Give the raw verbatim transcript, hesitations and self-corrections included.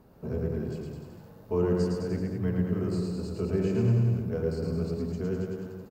For its enigmatic restoration, the garrison must be judged